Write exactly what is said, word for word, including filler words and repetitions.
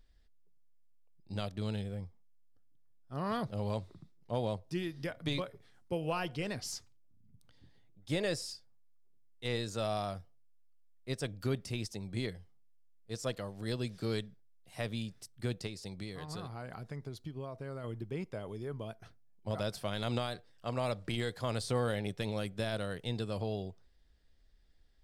Not doing anything. I don't know. Oh, well. Oh, well. Do, do, Be, but, but why Guinness? Guinness is, uh, it's a good tasting beer. It's like a really good, heavy, good tasting beer. I, it's a, I, I think there's people out there that would debate that with you, but. Well, that's fine. I'm not, I'm not a beer connoisseur or anything like that or into the whole